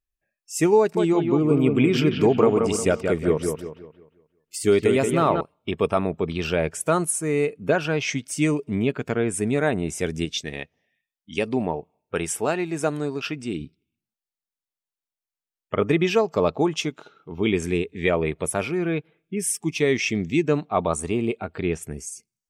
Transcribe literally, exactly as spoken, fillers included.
Село от нее было не ближе доброго десятка верст. Все это я знал, и потому, подъезжая к станции, даже ощутил некоторое замирание сердечное. Я думал, прислали ли за мной лошадей. Продребезжал колокольчик, вылезли вялые пассажиры и с скучающим видом обозрели окрестность.